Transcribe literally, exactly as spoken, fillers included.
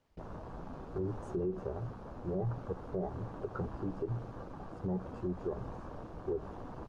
Weeks later, Moore performed the completed "Smoke Two Joints" with